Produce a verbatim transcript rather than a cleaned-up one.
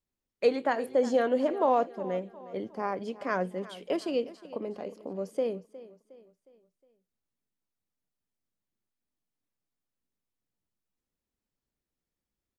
Ele tá estagiando remoto, né? Ele tá de casa. Eu, te- eu cheguei a comentar isso com você?